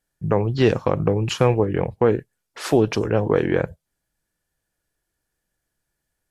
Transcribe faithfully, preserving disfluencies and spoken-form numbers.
农业和农村委员会副主任委员。